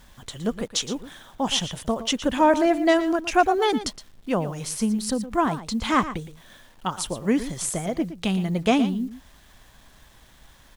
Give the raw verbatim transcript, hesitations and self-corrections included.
To look at you, I should have thought you could hardly have known what trouble meant. You always seemed so bright and happy. That's what Ruth has said again and again.